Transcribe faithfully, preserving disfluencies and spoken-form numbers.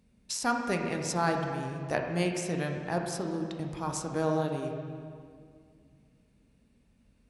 Something inside me that makes it an absolute impossibility.